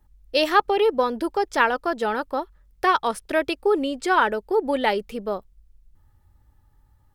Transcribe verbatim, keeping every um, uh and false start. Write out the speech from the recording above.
ଏହାପରେ ବନ୍ଧୁକଚାଳକ ଜଣକ ତା’ ଅସ୍ତ୍ରଟିକୁ ନିଜ ଆଡ଼କୁ ବୁଲାଇଥିବ ।